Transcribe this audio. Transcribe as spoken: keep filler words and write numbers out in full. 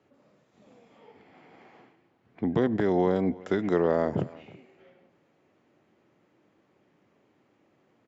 бэби лэнд игра